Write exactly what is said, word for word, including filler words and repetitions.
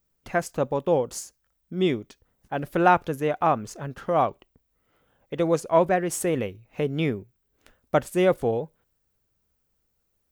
testable dolls, mewed, and flapped their arms and trod. It was all very silly, he knew, but therefore